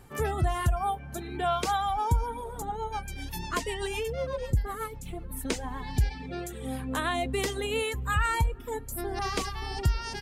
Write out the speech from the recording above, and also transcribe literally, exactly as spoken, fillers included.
through that open door. I believe I can fly. I believe I can fly.